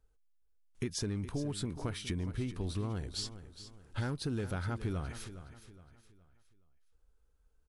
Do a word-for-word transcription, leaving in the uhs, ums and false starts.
It's an important question in people's lives. How to live a happy life.